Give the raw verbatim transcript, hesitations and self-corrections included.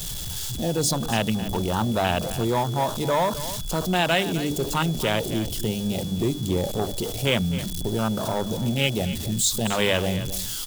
är det som är din programvärd, och jag har idag tagit med dig i lite tankar kring bygge och hem på grund av min egen husrenovering.